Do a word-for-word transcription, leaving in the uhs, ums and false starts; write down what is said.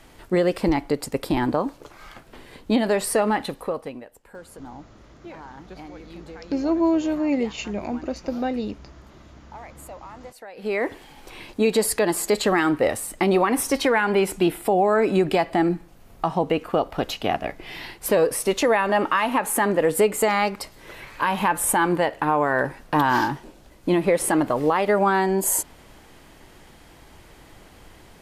really connected to the candle. You know, there's so much of quilting that's personal. Зубы уже вылечили, он просто болит. Alright, so on this right here, you're just going to stitch around this. And you want to stitch around these before you get them a whole big quilt put together. So stitch around them. I have some that are zigzagged. I have some that are, uh, you know, here's some of the lighter ones.